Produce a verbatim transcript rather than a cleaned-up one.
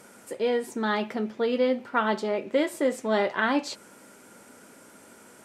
This is my completed project. This is what I